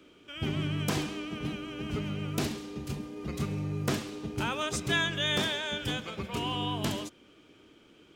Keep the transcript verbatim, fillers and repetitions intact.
I was standing